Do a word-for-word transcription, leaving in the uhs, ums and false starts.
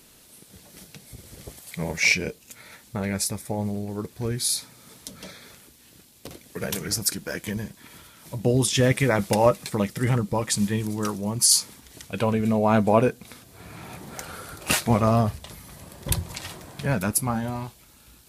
Oh shit. Now I got stuff falling all over the place. But anyways, let's get back in it. A Bulls jacket I bought for like three hundred bucks and didn't even wear it once. I don't even know why I bought it. But uh, yeah, that's my uh,